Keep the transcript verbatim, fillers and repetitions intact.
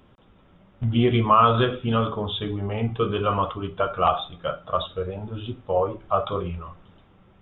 Vi rimase fino al conseguimento della maturità classica, trasferendosi poi a Torino.